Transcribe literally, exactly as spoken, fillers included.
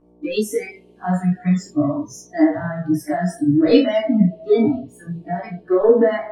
basic cosmic principles that I discussed way back in the beginning. So we got to go back